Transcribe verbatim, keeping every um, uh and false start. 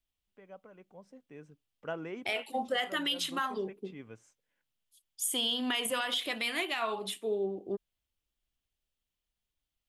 Pegar pra ler com certeza. Pra ler e pra É assistir, pra ver as completamente duas maluco. perspectivas. Sim, mas eu acho que é bem legal, tipo,